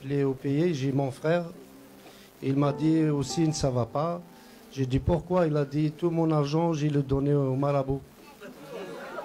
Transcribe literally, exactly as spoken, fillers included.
appelé au pays, j'ai mon frère. Il m'a dit aussi, ça ne va pas. J'ai dit pourquoi? Il a dit tout mon argent, j'ai le donné au marabout.